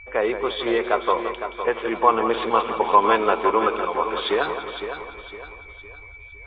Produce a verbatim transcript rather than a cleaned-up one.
είκοσι τοις εκατό. Έτσι λοιπόν εμείς είμαστε υποχρεωμένοι να τηρούμε την νομοθεσία